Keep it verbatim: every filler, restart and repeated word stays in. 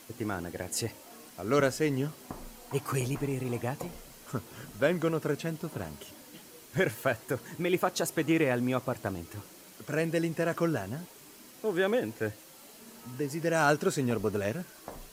Settimana, grazie. Allora segno? E quei libri rilegati? Vengono trecento franchi. Perfetto, me li faccia spedire al mio appartamento. Prende l'intera collana? Ovviamente. Desidera altro, signor Baudelaire?